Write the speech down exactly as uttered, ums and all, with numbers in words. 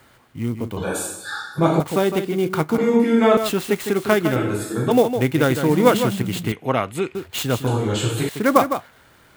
いうことです。まあ、国際的に閣僚級が出席する会議なんですけれども、歴代総理は出席しておらず、岸田総理が出席すれば